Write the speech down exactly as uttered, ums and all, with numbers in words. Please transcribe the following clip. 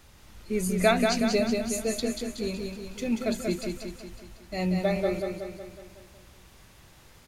His grandchildren settled in Tunkur City and Bangalore.